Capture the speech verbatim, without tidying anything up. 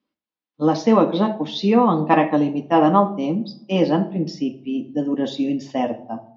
La seua execució, encara que limitada en el temps, és en principi de duració incerta.